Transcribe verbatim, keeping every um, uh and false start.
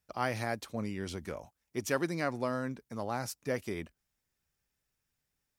I had twenty years ago. It's everything I've learned in the last decade